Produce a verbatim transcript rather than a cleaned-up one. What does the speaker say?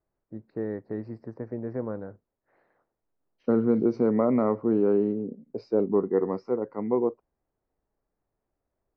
¿Y qué, qué hiciste este fin de semana? El fin de semana fui ahí este, al Burger Master acá en Bogotá.